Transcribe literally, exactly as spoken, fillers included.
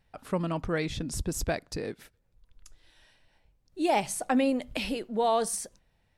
from an operations perspective? Yes, I mean, it was